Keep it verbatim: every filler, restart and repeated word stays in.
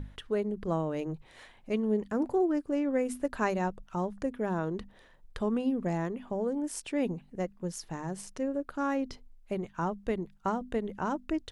wind blowing, and when Uncle Wiggily raised the kite up off the ground, Tommy ran holding a string that was fast to the kite, and up and up and up it